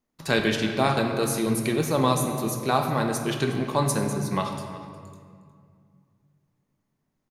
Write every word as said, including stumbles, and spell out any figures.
Der Nachteil besteht darin, dass sie uns gewissermaßen zu Sklaven eines bestimmten Konsenses macht.